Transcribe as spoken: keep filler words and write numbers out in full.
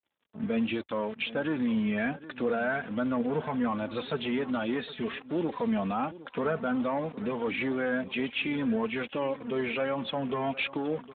Będzie to cztery linie, które będą uruchomione. W zasadzie jedna jest już uruchomiona, które będą dowoziły dzieci, młodzież do, dojeżdżającą do szkół